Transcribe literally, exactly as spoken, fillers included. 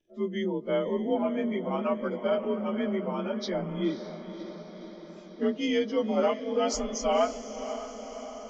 भी होता है और वो हमें निभाना पड़ता है और हमें निभाना चाहिए, क्योंकि ये जो भरा पूरा संसार